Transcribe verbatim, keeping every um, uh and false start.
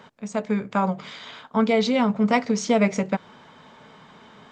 Ça peut, pardon, engager un contact aussi avec cette personne.